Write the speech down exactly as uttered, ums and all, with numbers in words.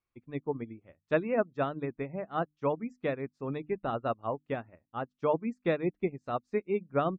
देखने को मिली है। चलिए अब जान लेते हैं आज चौबीस कैरेट सोने के ताजा भाव क्या है। आज चौबीस कैरेट के हिसाब से एक ग्राम